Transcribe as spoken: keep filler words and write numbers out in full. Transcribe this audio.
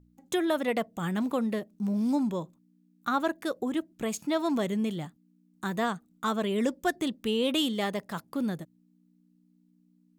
മറ്റുള്ളവരുടെ പണം കൊണ്ട് മുങ്ങുമ്പോ അവർക്ക് ഒരു പ്രശ്നവും വരുന്നില്ല, അതാ അവർ എളുപ്പത്തിൽ പേടിയില്ലാതെ കക്കുന്നത്.